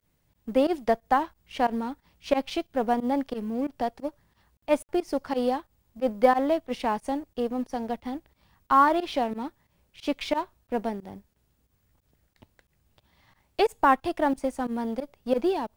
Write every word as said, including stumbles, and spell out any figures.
देवदत्ता शर्मा शैक्षिक प्रबंधन के मूल तत्व, एस पी सुखैया विद्यालय प्रशासन एवं संगठन, आर ए शर्मा शिक्षा प्रबंधन। इस पाठ्यक्रम से संबंधित यदि आपको